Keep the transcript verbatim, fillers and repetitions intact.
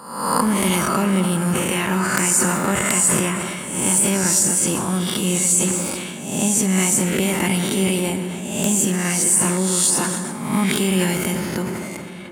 Kuuntele kolme minuuttia rohkaisua podcastia ja seurassasi on Kirsi. Ensimmäisen Pietarin kirjeen ensimmäisessä luvussa on kirjoitettu: